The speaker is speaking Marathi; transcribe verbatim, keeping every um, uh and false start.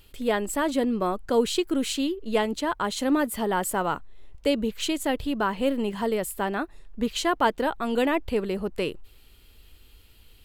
यांचा जन्म कौशिक ऋषी यांच्या आश्रमात झाला असावा, ते भिक्षेसाठी बाहेर निघाले असताना भिक्षापात्र अंगणात ठेवले होते.